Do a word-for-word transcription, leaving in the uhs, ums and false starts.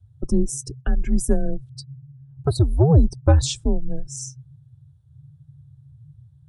modest and reserved, but avoid bashfulness.